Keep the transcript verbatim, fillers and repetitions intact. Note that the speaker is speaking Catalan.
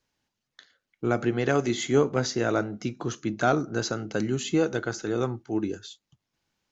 La primera audició va ser a l'antic Hospital de Santa Llúcia de Castelló d'Empúries.